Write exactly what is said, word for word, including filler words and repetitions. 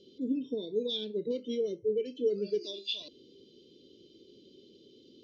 กูเพิ่งขอเมื่อวานขอโทษทีว่ากูไม่ได้ชวนมึงไปตอนขอ